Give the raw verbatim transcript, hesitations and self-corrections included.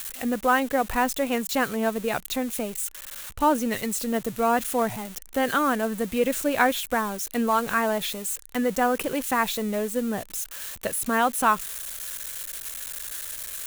and the blind girl passed her hands gently over the upturned face, pausing an instant at the broad forehead, then on over the beautifully arched brows and long eyelashes, and the delicately fashioned nose and lips that smiled softly.